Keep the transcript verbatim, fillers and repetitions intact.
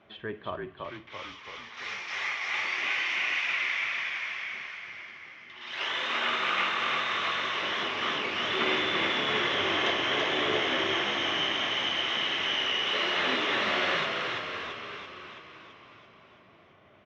Straight cut. Straight cut. Straight cut.